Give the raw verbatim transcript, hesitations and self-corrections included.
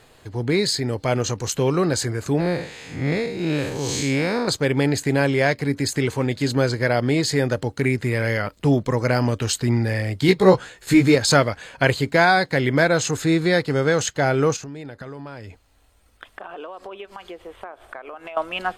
εκπομπής. Είναι ο Πάνος Αποστόλου. Να συνδεθούμε. Μας περιμένει στην άλλη άκρη της τηλεφωνικής μας γραμμής η ανταποκρίτρια του προγράμματος στην Κύπρο, Φίβια Σάβα. Αρχικά, καλημέρα σου Φίβια και βεβαίως καλό σου μήνα, καλό Μάη. Καλό απόγευμα και σε εσάς. Καλό νέο μήνα